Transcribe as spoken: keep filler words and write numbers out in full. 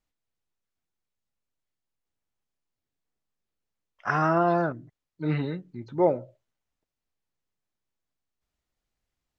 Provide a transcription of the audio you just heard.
Ah, uhum, muito bom.